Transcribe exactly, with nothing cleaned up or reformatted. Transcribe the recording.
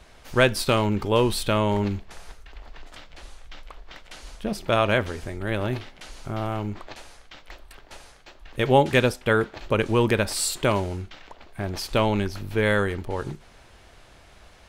redstone, glowstone, just about everything, really. Um, it won't get us dirt, but it will get us stone, and stone is very important.